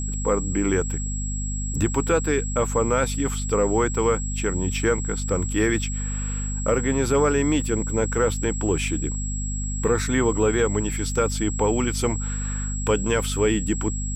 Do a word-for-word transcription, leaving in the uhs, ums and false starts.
партбилеты. Депутаты Афанасьев, Старовойтова, Черниченко, Станкевич организовали митинг на Красной площади. Прошли во главе манифестации по улицам, подняв свои депутаты